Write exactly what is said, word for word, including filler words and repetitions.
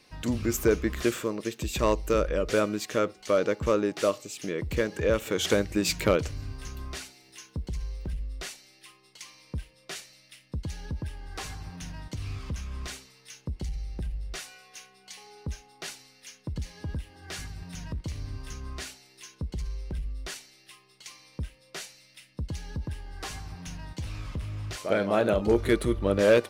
Du bist der Begriff von richtig harter Erbärmlichkeit. Bei der Quali dachte ich mir, kennt er Verständlichkeit. Bei meiner Mucke tut mein Head